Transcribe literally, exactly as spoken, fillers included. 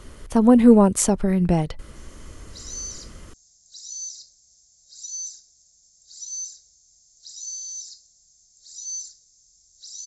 Someone who wants supper in bed.